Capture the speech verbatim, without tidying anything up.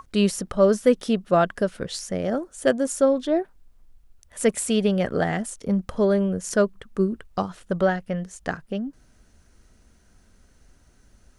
"Do you suppose they keep vodka for sale?" said the soldier, succeeding at last in pulling the soaked boot off the blackened stocking.